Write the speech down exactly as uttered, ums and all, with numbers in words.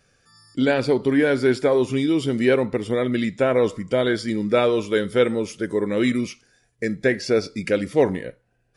Las autoridades de Estados Unidos enviaron personal militar a hospitales inundados de enfermos de coronavirus en Texas y California.